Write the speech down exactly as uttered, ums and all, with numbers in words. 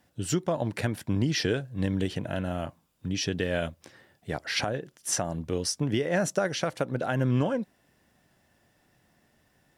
super umkämpften Nische, nämlich in einer Nische der ja, Schallzahnbürsten, wie er es da geschafft hat, mit einem neuen